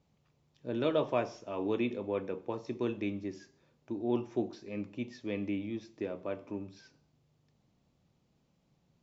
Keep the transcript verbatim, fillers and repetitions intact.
A lot of us are worried about the possible dangers to old folks and kids when they use their bathrooms.